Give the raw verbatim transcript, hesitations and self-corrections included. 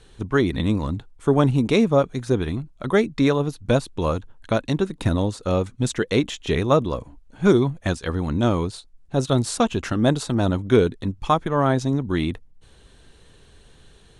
the breed in England, for when he gave up exhibiting, a great deal of his best blood got into the kennels of Mister H J Ludlow, who, as everyone knows, has done such a tremendous amount of good in popularizing the breed